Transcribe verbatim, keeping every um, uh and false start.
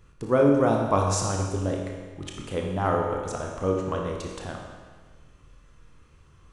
The road ran by the side of the lake, which became narrower as I approached my native town.